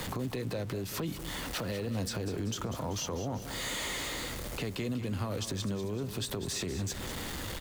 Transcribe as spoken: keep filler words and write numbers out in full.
Kun den, der er blevet fri for alle materielle ønsker og sorger, kan gennem den højeste nåde forstå sjælens